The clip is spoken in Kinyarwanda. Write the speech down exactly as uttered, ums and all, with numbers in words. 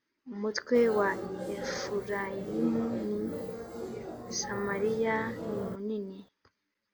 umutwe wa Efurayimu ni Samariya nimunini